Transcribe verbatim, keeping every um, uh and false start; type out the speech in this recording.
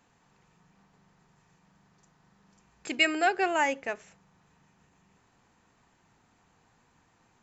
тебе много лайков